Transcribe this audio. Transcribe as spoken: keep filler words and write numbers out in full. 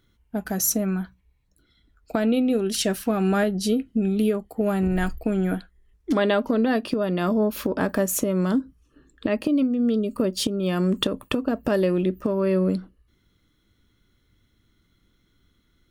Akasema, "Kwa nini ulichafua maji niliyokuwa ninakunywa?" Mwana-kondoo akiwa na hofu akasema, "Lakini mimi niko chini ya mto kutoka pale ulipo wewe."